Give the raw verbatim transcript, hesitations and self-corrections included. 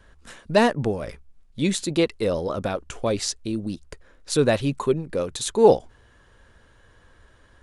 That boy used to get ill about twice a week so that he couldn't go to school.